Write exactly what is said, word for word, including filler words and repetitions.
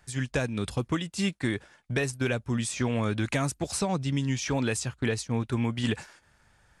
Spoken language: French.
Résultat de notre politique, baisse de la pollution de quinze pour cent, diminution de la circulation automobile